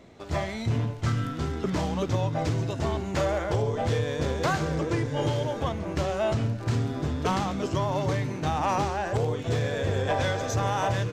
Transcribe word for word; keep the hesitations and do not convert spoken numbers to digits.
I'm gonna talk to the thunder. Oh yeah. And the people wanna wonder. Time is drawing nigh. Oh yeah. There's a sign in